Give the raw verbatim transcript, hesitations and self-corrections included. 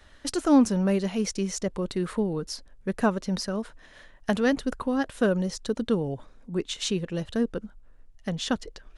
Mister Thornton made a hasty step or two forwards, recovered himself, and went with quiet firmness to the door, which she had left open, and shut it.